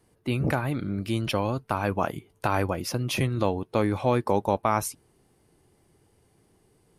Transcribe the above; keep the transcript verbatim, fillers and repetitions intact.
點解唔見左大圍大圍新村路對開嗰個巴士